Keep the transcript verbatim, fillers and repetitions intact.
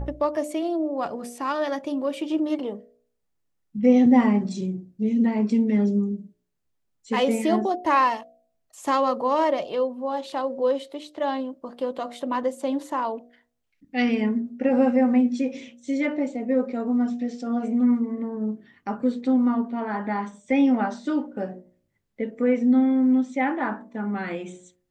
pipoca sem o, o sal, ela tem gosto de milho. Verdade, verdade mesmo. Você Aí, tem se eu razão. botar sal agora, eu vou achar o gosto estranho, porque eu tô acostumada sem o sal. É, provavelmente, você já percebeu que algumas pessoas não, não acostumam o paladar sem o açúcar? Depois não, não se adapta mais.